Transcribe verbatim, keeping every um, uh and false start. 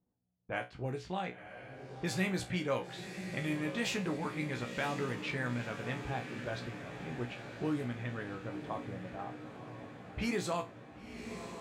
That's what it's like. His name is Pete Oakes, and in addition to working as a founder and chairman of an impact investing company, which William and Henry are going to talk to him about, Pete is all,